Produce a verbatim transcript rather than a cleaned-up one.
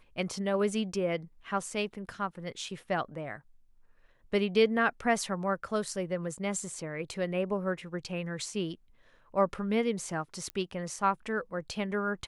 and to know as he did how safe and confident she felt there. But he did not press her more closely than was necessary to enable her to retain her seat, or permit himself to speak in a softer or tenderer